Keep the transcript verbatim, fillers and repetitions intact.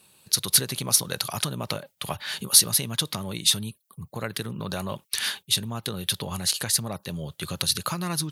ちょっと連れてきますのでとか、後でまたとか、今すいません、今ちょっとあの一緒に来られてるので、あの、一緒に回ってるのでちょっとお話聞かせてもらってもっていう形で必ず打